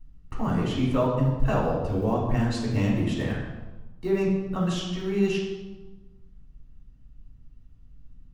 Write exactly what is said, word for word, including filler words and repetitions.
Twice he felt impelled to walk past the candy stand, giving a mysterious